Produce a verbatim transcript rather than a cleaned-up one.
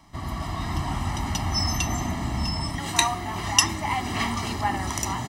Welcome back to N B C Weather Plus.